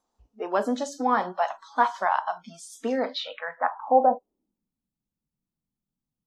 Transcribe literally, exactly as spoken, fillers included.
it wasn't just one, but a plethora of these spirit shakers that pulled us